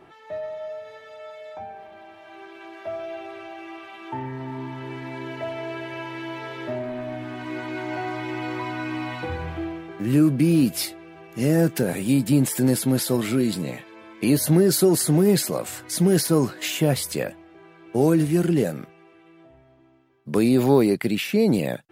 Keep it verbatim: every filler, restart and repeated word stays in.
Любить — это единственный смысл жизни. И смысл смыслов, смысл счастья. Поль Верлен. Боевое крещение